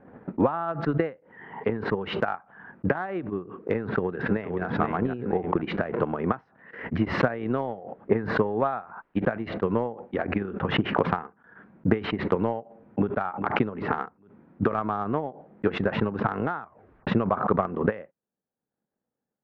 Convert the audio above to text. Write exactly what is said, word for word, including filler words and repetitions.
ワーズで演奏したライブ演奏をですね、皆様にお送りしたいと思います。実際の演奏はギタリストの柳生俊彦さん、ベーシストの牟田昭則さん、ドラマーの吉田忍さんが私のバックバンドで